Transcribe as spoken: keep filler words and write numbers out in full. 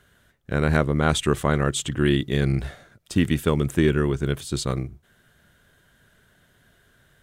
And I have a Master of Fine Arts degree in T V, film, and theater with an emphasis on